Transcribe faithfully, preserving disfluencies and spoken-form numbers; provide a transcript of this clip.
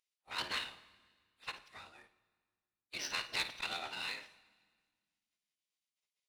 Well now, fat brother, is not that fellow alive?